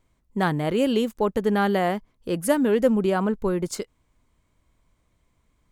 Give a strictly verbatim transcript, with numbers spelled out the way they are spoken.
நான் நெறைய லீவ் போட்டதுனால எக்ஸாம் எழுத முடியாமல் போயிடுச்சு.